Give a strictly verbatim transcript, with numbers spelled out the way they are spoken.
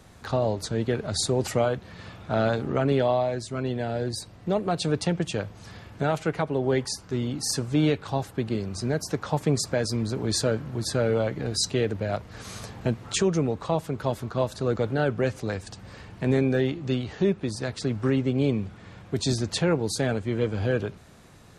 cold, so you get a sore throat, uh, runny eyes, runny nose, not much of a temperature. And after a couple of weeks, the severe cough begins, and that's the coughing spasms that we're so, we're so uh, scared about. And children will cough and cough and cough till they've got no breath left. And then the, the whoop is actually breathing in, which is a terrible sound if you've ever heard it.